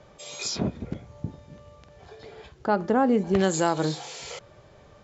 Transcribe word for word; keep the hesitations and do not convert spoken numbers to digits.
как дрались динозавры